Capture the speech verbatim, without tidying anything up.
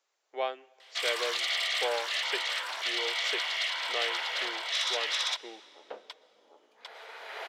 one seven four six zero six nine two one two.